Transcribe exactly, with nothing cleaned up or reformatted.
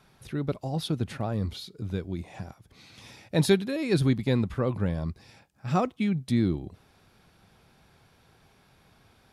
through, but also the triumphs that we have. And so today, as we begin the program, how do you do